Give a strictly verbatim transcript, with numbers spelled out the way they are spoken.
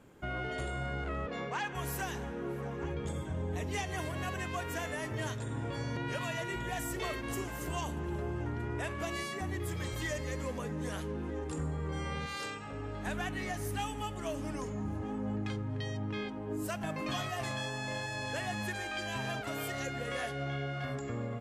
Bible says, and yet they will never be tell any. They were any blessing of two four. And Penny to be dear, they don't want ya. And ready a snow mobile who some of the boy, they are timid in a help for